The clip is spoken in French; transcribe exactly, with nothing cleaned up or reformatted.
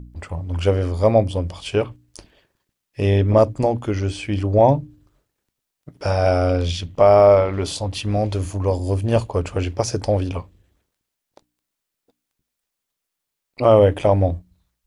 tu vois. Donc j'avais vraiment besoin de partir. Et maintenant que je suis loin, bah, j'ai pas le sentiment de vouloir revenir, quoi. Tu vois, j'ai pas cette envie-là. Ouais, ouais, clairement.